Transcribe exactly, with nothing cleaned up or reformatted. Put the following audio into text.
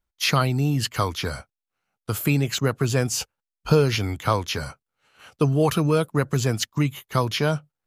Chinese culture. The phoenix represents Persian culture. The waterwork represents Greek culture.